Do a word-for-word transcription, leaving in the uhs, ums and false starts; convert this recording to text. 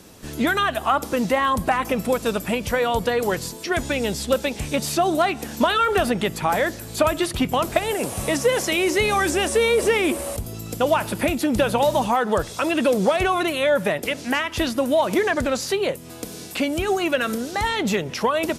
You're not up and down, back and forth to the paint tray all day where it's dripping and slipping. It's so light, my arm doesn't get tired, so I just keep on painting. Is this easy or is this easy? Now watch, the Paint Zoom does all the hard work. I'm gonna go right over the air vent. It matches the wall. You're never gonna see it. Can you even imagine trying to